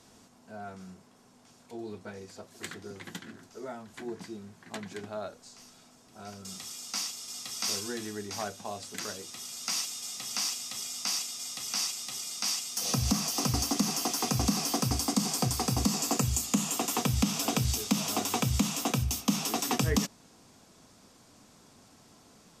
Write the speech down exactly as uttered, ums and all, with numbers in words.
um, all the bass up to sort of around fourteen hundred hertz. Um, so really, really high past the break.